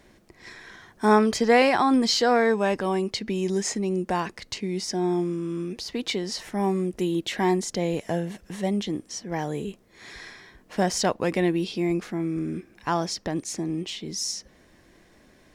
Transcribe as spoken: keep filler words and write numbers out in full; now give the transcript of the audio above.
Um, today on the show, we're going to be listening back to some speeches from the Trans Day of Vengeance rally. First up, we're going to be hearing from Alice Benson. She's